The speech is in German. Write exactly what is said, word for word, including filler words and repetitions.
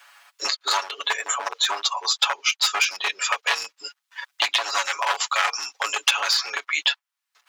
Insbesondere der Informationsaustausch zwischen den Verbänden liegt in seinem Aufgaben- und Interessengebiet.